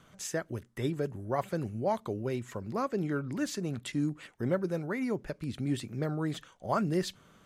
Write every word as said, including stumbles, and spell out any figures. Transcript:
Set with David Ruffin, Walk Away from Love, and you're listening to Remember Then Radio, Pepe's Music Memories on this